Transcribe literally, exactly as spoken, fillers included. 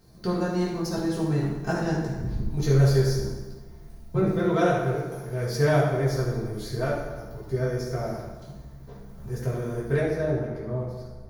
Doctor Daniel González Romero, adelante. Muchas gracias. Bueno, en primer lugar, agradecer a la prensa de la universidad la oportunidad de esta, de esta rueda de prensa en la que vamos